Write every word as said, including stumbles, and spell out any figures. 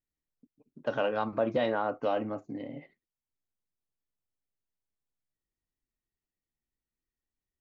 だから頑張りたいなとはありますね。